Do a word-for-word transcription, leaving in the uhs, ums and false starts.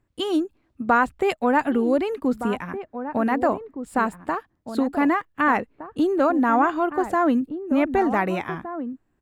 ᱤᱧ ᱵᱟᱥᱛᱮ ᱚᱲᱟᱜ ᱨᱩᱣᱟᱹᱲᱤᱧ ᱠᱩᱥᱤᱭᱟᱜᱼᱟ ᱾ ᱚᱱᱟ ᱫᱚ ᱥᱟᱥᱛᱟ, ᱥᱩᱠᱷᱟᱱᱟᱜ ᱟᱨ ᱤᱧ ᱫᱚ ᱱᱟᱣᱟ ᱦᱚᱲ ᱠᱚ ᱥᱟᱶᱤᱧ ᱧᱮᱯᱮᱞ ᱫᱟᱲᱮᱭᱟᱜᱼᱟ ᱾